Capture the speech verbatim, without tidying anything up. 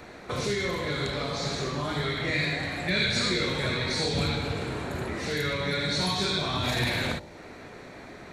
Trio classes to remind you again, no two-year-old going forward. Trio going sponsored by